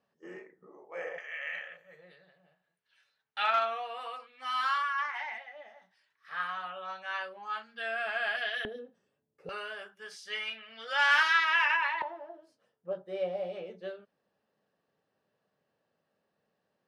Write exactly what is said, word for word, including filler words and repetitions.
Oh my, how long I wondered could the sing last, but the age of